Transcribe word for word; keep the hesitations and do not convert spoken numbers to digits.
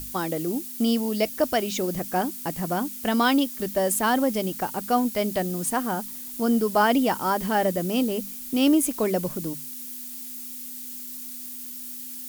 ಮಾಡಲು ನೀವು ಲೆಕ್ಕಪರಿಶೋಧಕ ಅಥವಾ ಪ್ರಮಾಣೀಕೃತ ಸಾರ್ವಜನಿಕ ಅಕೌಂಟೆಂಟ್ ಅನ್ನು ಸಹ ಒಂದು ಬಾರಿಯ ಆಧಾರದ ಮೇಲೆ ನೇಮಿಸಿಕೊಳ್ಳಬಹುದು.